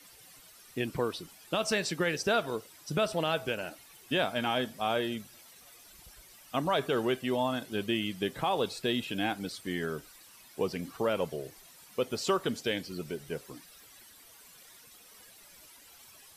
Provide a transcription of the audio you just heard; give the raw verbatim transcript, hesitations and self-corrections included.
in person. Not saying it's the greatest ever. It's the best one I've been at. Yeah, and I, I, I'm right there with you on it. The, the, the College Station atmosphere was incredible, but the circumstance is a bit different.